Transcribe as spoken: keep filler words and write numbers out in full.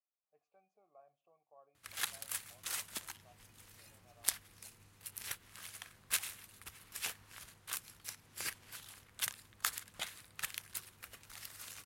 Extensive limestone quarries supply important infrastructure in and around the city.